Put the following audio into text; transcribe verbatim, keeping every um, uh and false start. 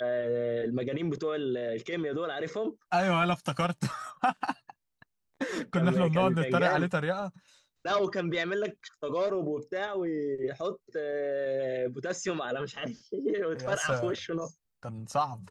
آه، المجانين بتوع ال- الكيمياء دول، عارفهم؟ ايوه انا افتكرت. كنا احنا كان بنقعد كان كان نتريق عليه جامد. تريقه. لا، وكان بيعمل لك تجارب وبتاع، ويحط آه، بوتاسيوم على مش عارف ايه، يا وتفرقع في اسطى وشه نار. كان صعب.